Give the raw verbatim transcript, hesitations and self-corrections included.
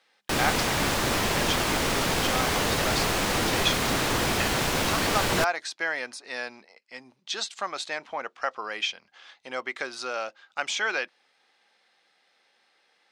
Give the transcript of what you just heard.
Tell me about that experience in in just from a standpoint of preparation, you know, because uh, I'm sure that